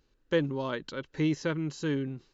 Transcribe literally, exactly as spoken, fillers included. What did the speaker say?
Ben White at P seven soon.